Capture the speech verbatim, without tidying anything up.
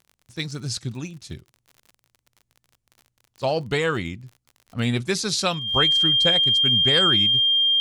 things that this could lead to. It's all buried. I mean, if this is some breakthrough tech, it's been buried